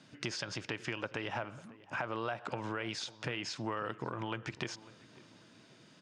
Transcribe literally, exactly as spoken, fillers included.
distance if they feel that they have have a lack of race pace work or an Olympic distance.